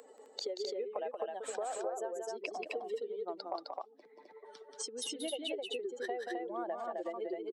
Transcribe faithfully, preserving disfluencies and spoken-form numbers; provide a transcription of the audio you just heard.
qui avait lieu pour la première fois au hasard des musiques en février deux mille vingt-trois. Si vous suivez l'actualité de très très loin à la fin de l'année